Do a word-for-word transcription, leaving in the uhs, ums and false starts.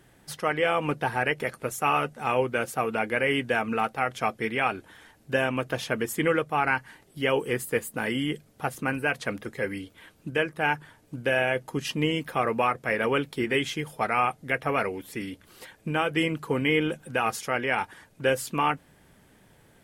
استرالیا متحرک اقتصاد او د سوداګرۍ د ملاتړ چاپیریال د متشبثینو لپاره یو استثنایی پس منظر چمتو کوي. دلته د کوچنی کاروبار پیلول کېدای شي خورا ګټور اوسي. نادین کونیل د استرالیا د سمارټ